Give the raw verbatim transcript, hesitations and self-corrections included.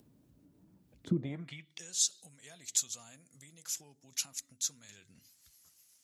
Zudem gibt es, um ehrlich zu sein, wenig frohe Botschaften zu melden.